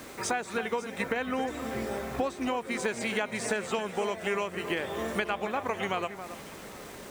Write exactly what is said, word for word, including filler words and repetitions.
Ξάσει στο τελικό του κυπέλλου, πώς νιώθεις εσύ για τη σεζόν που ολοκληρώθηκε με τα πολλά προβλήματα?